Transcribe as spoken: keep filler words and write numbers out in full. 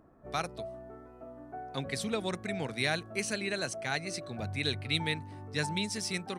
Parto. Aunque su labor primordial es salir a las calles y combatir el crimen, Yasmín se siente